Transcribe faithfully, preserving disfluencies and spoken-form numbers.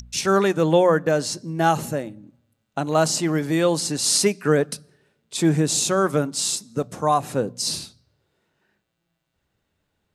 Surely the Lord does nothing unless He reveals His secret to His servants, the prophets.